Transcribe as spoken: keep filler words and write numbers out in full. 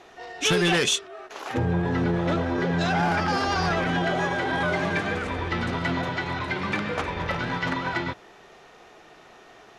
Шевелись!